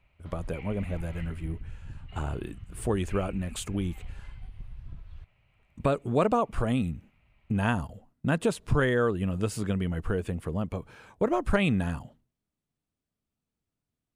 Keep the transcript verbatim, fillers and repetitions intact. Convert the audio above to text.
about that. We're going to have that interview uh, for you throughout next week. But what about praying now? Not just prayer, you know, this is going to be my prayer thing for Lent, but what about praying now?